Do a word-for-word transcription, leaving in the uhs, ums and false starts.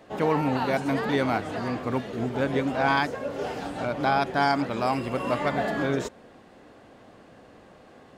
ចូលមកបែបនឹងព្រាមយើងគ្រប់រូបយើងអាចដើរតាមកន្លងជីវិតរបស់គាត់